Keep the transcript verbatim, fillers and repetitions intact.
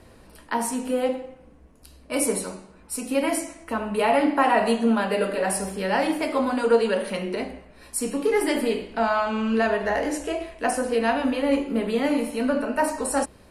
Así que es eso. Si quieres cambiar el paradigma de lo que la sociedad dice como neurodivergente, si tú quieres decir, um, la verdad es que la sociedad me viene, me viene diciendo tantas cosas